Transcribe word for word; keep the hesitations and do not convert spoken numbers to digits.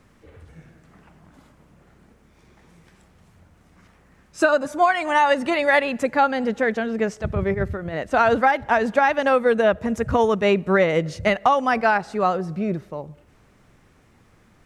So this morning when I was getting ready to come into church, I'm just going to step over here for a minute. So I was right, I was driving over the Pensacola Bay Bridge, and oh my gosh, you all, it was beautiful.